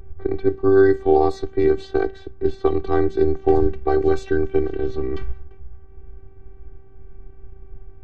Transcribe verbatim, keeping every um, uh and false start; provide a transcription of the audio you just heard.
Contemporary philosophy of sex is sometimes informed by Western feminism.